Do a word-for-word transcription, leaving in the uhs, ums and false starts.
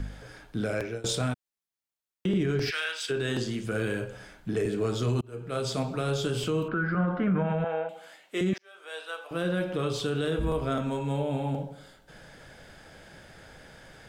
La jacinthe chasse des hivers, les oiseaux de place en place sautent gentiment, et je vais après la classe les voir un moment.